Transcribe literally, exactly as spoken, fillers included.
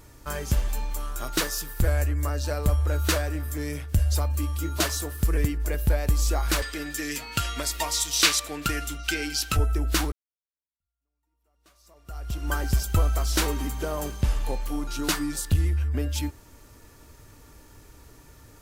Até se fere, mas ela prefere ver. Sabe que vai sofrer e prefere se arrepender. Mais fácil se esconder do que expor teu coração. Saudade mais espanta a solidão. Copo de uísque, mente